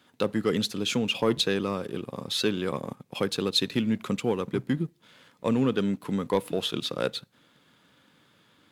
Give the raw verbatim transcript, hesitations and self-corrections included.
der bygger installationshøjtalere eller sælger højtalere til et helt nyt kontor, der bliver bygget. Og nogle af dem kunne man godt forestille sig, at